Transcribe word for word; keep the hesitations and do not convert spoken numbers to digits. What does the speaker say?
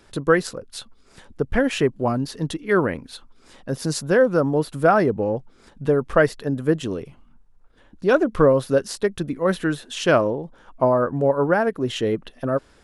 to bracelets, the pear-shaped ones into earrings, and since they're the most valuable, they're priced individually. The other pearls that stick to the oyster's shell are more erratically shaped and are